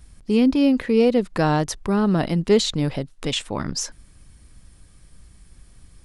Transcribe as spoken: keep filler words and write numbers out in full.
The Indian creative gods Brahma and Vishnu had fish forms.